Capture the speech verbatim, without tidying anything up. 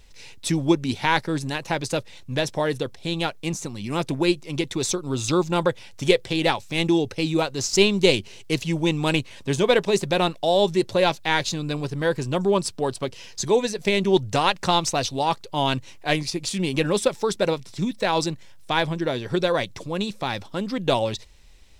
to would-be hackers and that type of stuff. And the best part is they're paying out instantly. You don't have to wait and get to a certain reserve number to get paid out. FanDuel will pay you out the same day if you win money. There's no better place to bet on all of the playoff action than with America's number one sportsbook. So go visit FanDuel.com slash locked on, uh, excuse me, and get an no-sweat first bet of up to two thousand five hundred dollars. I heard that right, two thousand five hundred dollars.